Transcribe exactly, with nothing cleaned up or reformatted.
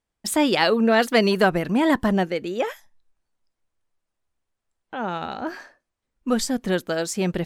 Sayao, ¿no has venido a verme a la panadería? Oh, vosotros dos siempre